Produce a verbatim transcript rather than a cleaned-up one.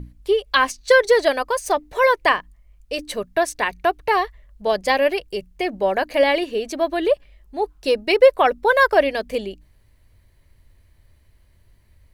କି ଆଶ୍ଚର୍ଯ୍ୟଜନକ ସଫଳତା! ଏ ଛୋଟ ଷ୍ଟାର୍ଟଅପ୍‌ଟା ବଜାରରେ ଏତେ ବଡ଼ ଖେଳାଳି ହେଇଯିବ ବୋଲି ମୁଁ କେବେ ବି କଳ୍ପନା କରିନଥିଲି ।